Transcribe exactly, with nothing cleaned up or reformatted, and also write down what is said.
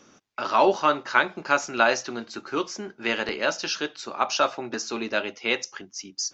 Rauchern Krankenkassenleistungen zu kürzen, wäre der erste Schritt zur Abschaffung des Solidaritätsprinzips.